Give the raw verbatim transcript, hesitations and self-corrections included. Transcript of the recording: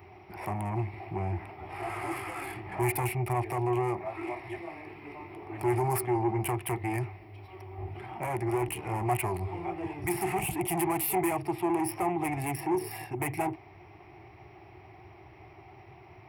tanıyorum. Beşiktaş'ın taraftarları duyduğumuz gibi bugün çok çok iyi. Evet, güzel e, maç oldu. bir sıfır. İkinci maç için bir hafta sonra İstanbul'a gideceksiniz. Beklenti